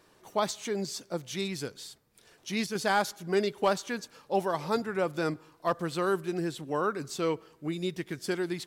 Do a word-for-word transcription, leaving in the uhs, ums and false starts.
questions of Jesus. Jesus asked many questions. Over a hundred of them are preserved in his word, and so we need to consider these